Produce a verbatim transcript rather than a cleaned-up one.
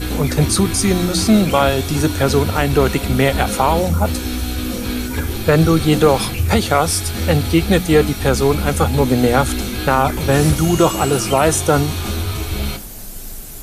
und hinzuziehen müssen, weil diese Person eindeutig mehr Erfahrung hat. Wenn du jedoch Pech hast, entgegnet dir die Person einfach nur genervt: Na, wenn du doch alles weißt, dann